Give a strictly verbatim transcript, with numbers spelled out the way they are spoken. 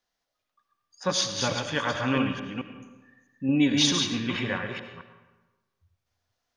Taṣeddart ɣef iɣef n unebdu-nni d Sud n lekra.